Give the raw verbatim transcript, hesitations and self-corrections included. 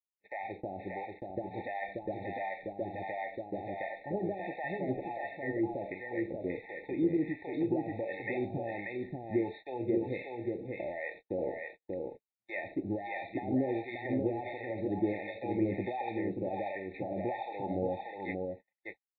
So even if you put your block button anytime, anytime, you'll still get hit. Still get hit. All right. So, so yeah, grab. Now I know if you're gonna grab it again, that's gonna be into block. So I gotta try to block a little more, a little more.